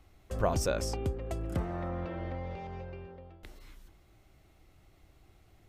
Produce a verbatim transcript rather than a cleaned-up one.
process.